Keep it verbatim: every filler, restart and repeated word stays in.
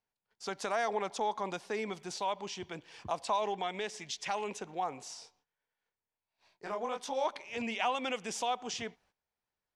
So today I want to talk on the theme of discipleship, and I've titled my message, Talented Ones. And I want to talk in the element of discipleship